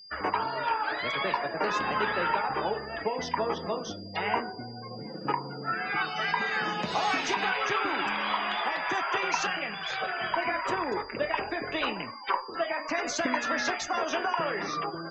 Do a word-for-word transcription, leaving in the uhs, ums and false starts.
Look at this, look at this. I think they've got, oh, close, close, close, and... Oh, and she got two! And fifteen seconds! They got two! They got fifteen! They got ten seconds for six thousand dollars!